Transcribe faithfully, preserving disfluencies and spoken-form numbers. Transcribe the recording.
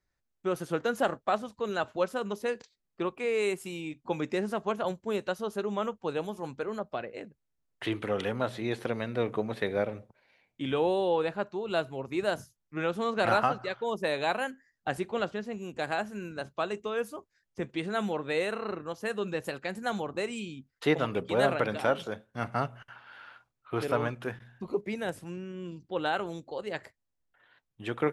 pero se sueltan zarpazos con la fuerza, no sé, creo que si convirtieras esa fuerza a un puñetazo de ser humano, podríamos romper una pared. Sin problema, sí, es tremendo el cómo se agarran. Y luego deja tú las mordidas. Primero son los garrazos, ya Ajá. cuando se agarran, así con las piernas encajadas en la espalda y todo eso, se empiezan a morder, no sé, donde se alcancen a morder y Sí, como que donde quieren puedan arrancar. prensarse. Ajá. Pero, Justamente. ¿tú qué opinas? ¿Un polar o un Kodiak? Yo creo